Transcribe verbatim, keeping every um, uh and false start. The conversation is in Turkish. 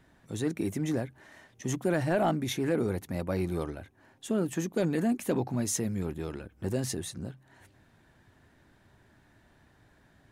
Özellikle eğitimciler çocuklara her an bir şeyler öğretmeye bayılıyorlar. Sonra da çocuklar neden kitap okumayı sevmiyor diyorlar. Neden sevsinler?